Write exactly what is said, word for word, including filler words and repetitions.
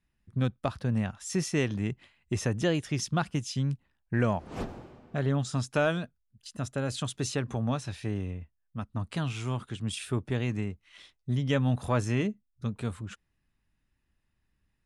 notre partenaire C C L D et sa directrice marketing, Laure. Allez, on s'installe. Petite installation spéciale pour moi. Ça fait maintenant quinze jours que je me suis fait opérer des ligaments croisés. Donc, il faut que je...